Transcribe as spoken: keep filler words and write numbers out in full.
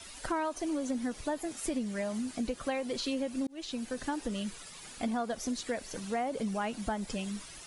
Carlton was in her pleasant sitting room and declared that she had been wishing for company, and held up some strips of red and white bunting.